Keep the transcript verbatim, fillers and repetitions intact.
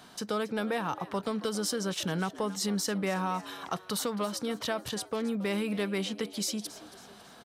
se tolik neběhá a potom to zase začne. Na podzim se běhá a to jsou vlastně třeba přespolní běhy, kde běžíte tisíc